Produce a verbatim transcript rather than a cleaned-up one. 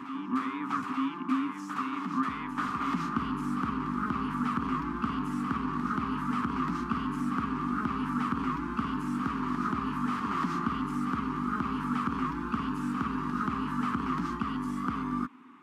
Rave, repeat, eat, sleep, rave, repeat. Eat, sleep, rave, repeat. Eat, sleep, rave, repeat. Eat, sleep, rave, repeat. Eat, sleep, rave, repeat. Eat, sleep, rave, repeat. Eat, sleep, rave, repeat. Eat, sleep.